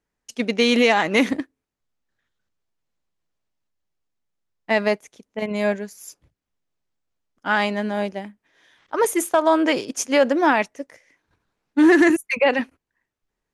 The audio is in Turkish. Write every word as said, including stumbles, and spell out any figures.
gibi değil yani. Evet, kilitleniyoruz. Aynen öyle. Ama siz salonda içiliyor değil mi artık? Sigara.